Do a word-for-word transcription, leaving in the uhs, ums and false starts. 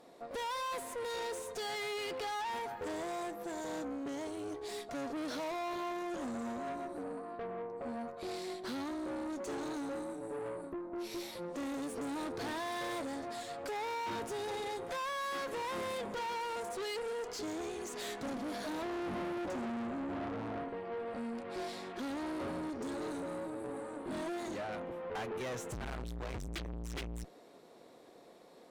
Best mistake I've ever made, but we hold on, hold on. There's no pot of gold in the rainbows we chase, but we hold on, hold on. Yeah, I guess time's wasted.